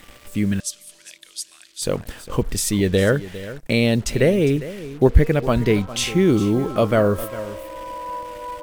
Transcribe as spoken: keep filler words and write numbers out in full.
a few minutes before that goes live. So hope to see you there. And today we're picking up on day two of our